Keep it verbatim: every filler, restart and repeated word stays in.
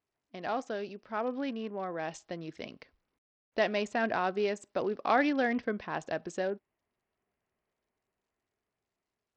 And also, you probably need more rest than you think. That may sound obvious, but we've already learned from past episodes